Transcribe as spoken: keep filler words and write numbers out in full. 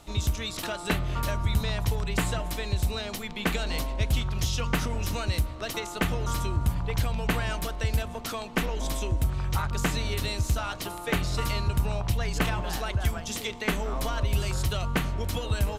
in these streets, cousin. Every man for theyself in his land, we be gunning. And keep them shook crews running like they supposed to. They come around, but they never come close to. I can see it inside your face, you're in the wrong place. Cowards like you just get their whole body laced up with bullet holes.